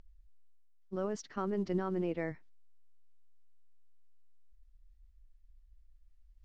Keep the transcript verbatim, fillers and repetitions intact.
Lowest common denominator.